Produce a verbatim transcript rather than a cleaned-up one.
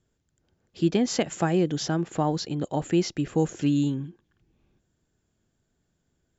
He then set fire to some files in the office before fleeing.